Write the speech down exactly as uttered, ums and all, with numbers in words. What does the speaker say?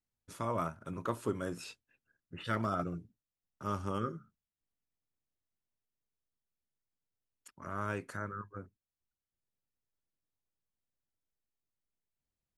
Falar. Eu nunca fui, mas me chamaram. Aham. Ai, caramba.